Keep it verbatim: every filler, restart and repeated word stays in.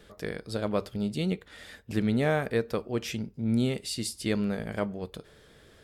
Зарабатывание денег для меня это очень несистемная работа.